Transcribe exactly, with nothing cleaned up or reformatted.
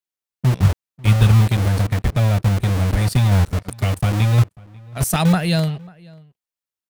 either mungkin venture capital atau mungkin fundraising ya, crowdfunding lah, sama yang